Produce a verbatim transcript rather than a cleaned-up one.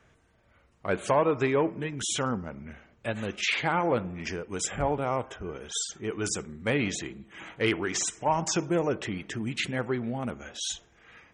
I thought of the opening sermon and the challenge that was held out to us. It was amazing. A responsibility to each and every one of us.